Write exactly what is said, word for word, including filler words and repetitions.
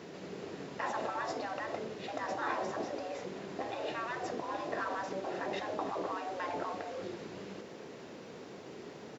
As a foreign student, she does not have subsidies, and insurance only covers a fraction of her current medical bills.